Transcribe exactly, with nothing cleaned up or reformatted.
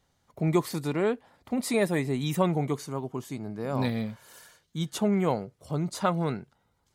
공격수들을 통칭해서 이제 이선 공격수라고 볼 수 있는데요. 네. 이청용, 권창훈,